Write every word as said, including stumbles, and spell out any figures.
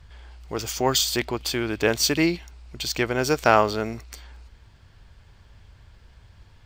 where the force is equal to the density, which is given as a thousand,